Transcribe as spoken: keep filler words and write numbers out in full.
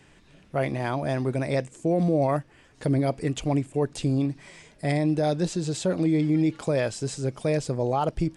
right now, and we're going to add four more coming up in twenty fourteen. And uh, this is a, certainly a unique class. This is a class of a lot of people